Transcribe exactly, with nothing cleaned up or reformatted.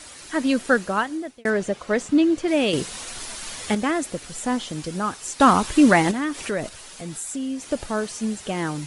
Have you forgotten that there is a christening today?" And as the procession did not stop, he ran after it, and seized the parson's gown.